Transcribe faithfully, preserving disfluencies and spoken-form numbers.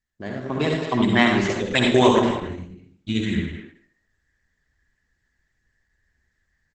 Đấy, không biết trong miền Nam thì sẽ có canh cua cái này như thế nào.